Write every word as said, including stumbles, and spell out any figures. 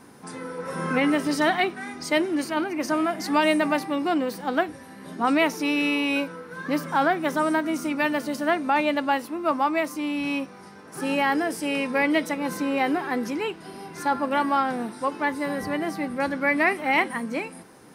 Meron na sa, ay, send news alert, kasama na, sumali na basbol ko, news alert. Mamaya si, news alert, kasama natin si Bernard news alert, bayan na basbol ko. Mamaya si, si, ano, si Bernard, saka si, ano, Angelique, sa programang Pope Francis with Brother Bernard and Angie.